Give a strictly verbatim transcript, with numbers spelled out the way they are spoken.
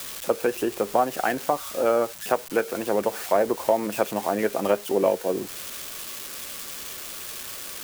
Tatsächlich, das war nicht einfach. Ich habe letztendlich aber doch frei bekommen. Ich hatte noch einiges an Resturlaub. Also